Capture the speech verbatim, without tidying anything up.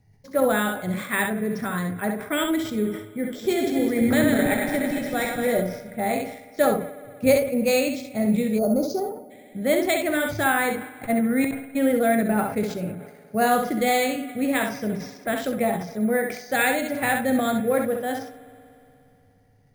Go out and have a good time. I promise you, your kids will remember activities like this, okay? So get engaged and do the mission, then take them outside and really learn about fishing. Well, today we have some special guests, and we're excited to have them on board with us.